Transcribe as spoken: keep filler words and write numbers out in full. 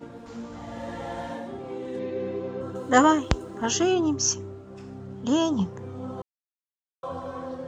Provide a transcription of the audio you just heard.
Давай поженимся, Ленин.